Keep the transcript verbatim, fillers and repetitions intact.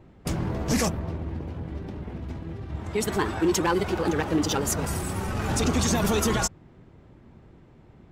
Wake up! Here's the plan. We need to rally the people and direct them into Jalès Square. I'm taking pictures now before they tear gas.